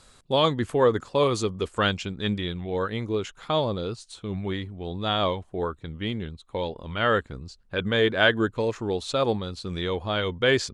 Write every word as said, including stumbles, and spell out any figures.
Long before the close of the French and Indian War, English colonists, whom we will now, for convenience, call Americans, had made agricultural settlements in the Ohio Basin.